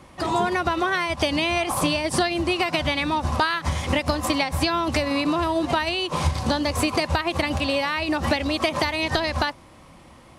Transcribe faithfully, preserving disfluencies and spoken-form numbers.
¿Cómo nos vamos a detener si eso indica que tenemos paz, reconciliación, que vivimos en un país donde existe paz y tranquilidad y nos permite estar en estos espacios?